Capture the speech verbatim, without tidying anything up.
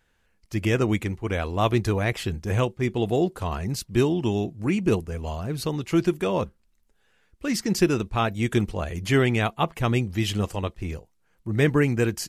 Together we can put our love into action to help people of all kinds build or rebuild their lives on the truth of God. Please consider the part you can play during our upcoming Vision-a-thon appeal, remembering that it's